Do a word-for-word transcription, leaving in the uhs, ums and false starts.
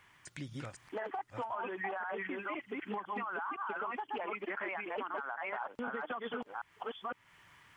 Expliquez. La fait qu'on le lui a refusé cette motion-là, c'est comme ça qu'il y a eu des réactions dans la salle.